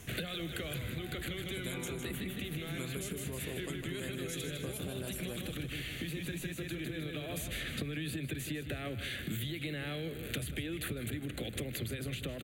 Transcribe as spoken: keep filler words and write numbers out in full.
Ja, Luca. Luca Knutti, wir müssen uns definitiv noch einmal kurz über die Bücher, du hast es fertig gemacht, aber uns interessiert natürlich nicht nur das, sondern uns interessiert auch, wie genau das Bild von dem Fribourg-Gotteron zum Saisonstart